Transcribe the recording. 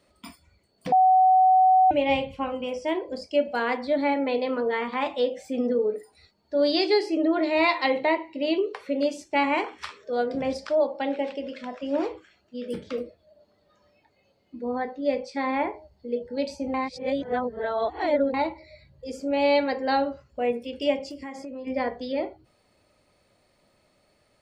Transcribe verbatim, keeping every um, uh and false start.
मेरा एक फाउंडेशन, उसके बाद जो है मैंने मंगाया है एक सिंदूर। तो ये जो सिंदूर है अल्ट्रा क्रीम फिनिश का है। तो अभी मैं इसको ओपन करके दिखाती हूँ। ये देखिए बहुत ही अच्छा है, लिक्विड सिंदूर है। इसमें मतलब क्वांटिटी अच्छी खासी मिल जाती है।